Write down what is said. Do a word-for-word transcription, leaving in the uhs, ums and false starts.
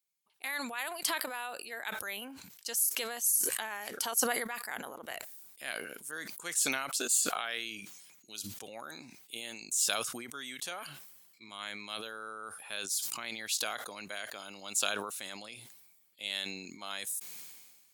Aaron, why don't we talk about your upbringing? Just give us, uh, sure. tell us about your background a little bit. Yeah, very quick synopsis. I was born in South Weber, Utah. My mother has Pioneer stock going back on one side of her family, and my